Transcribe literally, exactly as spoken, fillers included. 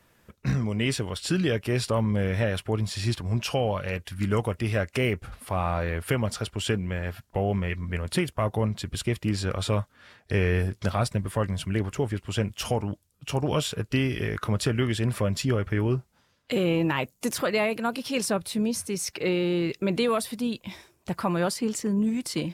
Monese, vores tidligere gæst, om uh, her, jeg spurgte hende til sidst, om hun tror, at vi lukker det her gab fra uh, femogtres procent med borgere med minoritetsbaggrund til beskæftigelse, og så uh, den resten af befolkningen, som ligger på toogfirs procent. Tror du, tror du også, at det uh, kommer til at lykkes inden for en ti-årig periode? Øh, nej, det tror jeg, jeg er nok ikke helt så optimistisk, øh, men det er jo også fordi, der kommer jo også hele tiden nye til.